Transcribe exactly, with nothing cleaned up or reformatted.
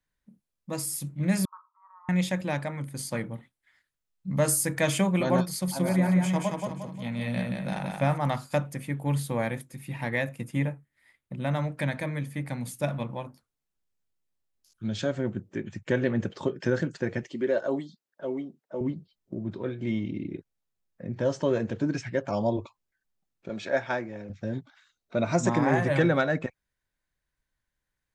بس بنسبة يعني شكلي هكمل في السايبر. بس كشغل انا برضه سوفت وير يعني مش هبطل يعني. آه، فاهم، انا خدت فيه كورس وعرفت فيه حاجات كتيرة اللي انا ممكن اكمل فيه كمستقبل برضه. انا شايفك بت- بتتكلم، انت بتدخل انت داخل في تراكات كبيره قوي قوي قوي، وبتقول لي انت يا اسطى انت بتدرس حاجات عمالقه، فمش اي حاجه يعني، فاهم؟ فانا حاسك انك بتتكلم معايا. عليا